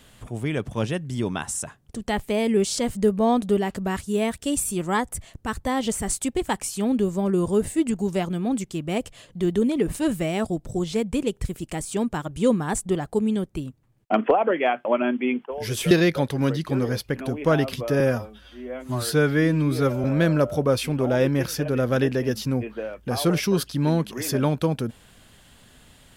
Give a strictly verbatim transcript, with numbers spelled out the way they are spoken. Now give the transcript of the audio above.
prouver le projet de biomasse. Tout à fait. Le chef de bande de Lac-Barrière, Casey Ratt, partage sa stupéfaction devant le refus du gouvernement du Québec de donner le feu vert au projet d'électrification par biomasse de la communauté. Je suis irrité quand on me dit qu'on ne respecte pas les critères. Vous savez, nous avons même l'approbation de la M R C de la vallée de la Gatineau. La seule chose qui manque, c'est l'entente.